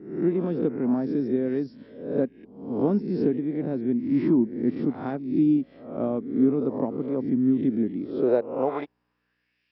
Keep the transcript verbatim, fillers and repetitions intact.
pretty much the premises here is that once the certificate has been issued, it should have the, uh, you know, the property of immutability, so that nobody